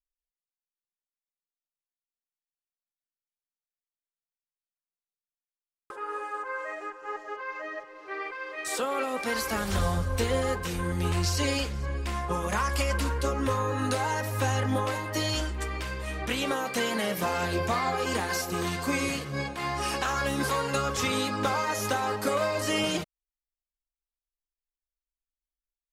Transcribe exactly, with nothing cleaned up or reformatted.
Solo per stanotte dimmi sì, ora che tutto il mondo è fermo in tilt. Prima te ne vai, poi resti qui, allo in fondo ci basta così.